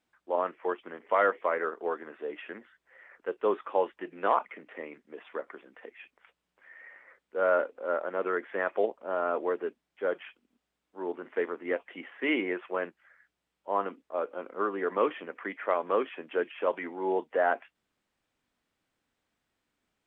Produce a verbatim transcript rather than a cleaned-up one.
law enforcement and firefighter organizations that those calls did not contain misrepresentations. Uh, uh, another example uh, where the judge ruled in favor of the F T C is when, on a, a, an earlier motion, a pretrial motion, Judge Shelby ruled that